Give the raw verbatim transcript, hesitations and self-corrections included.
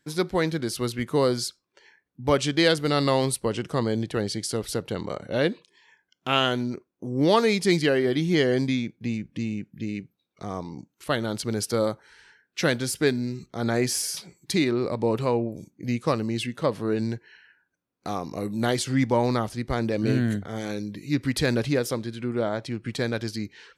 The point of this was because Budget Day has been announced, budget coming the twenty-sixth of September, right? And one of the things you're already hearing the the the the um finance minister trying to spin a nice tale about how the economy is recovering, um, a nice rebound after the pandemic, mm. and he'll pretend that he had something to do with that. He'll pretend that is the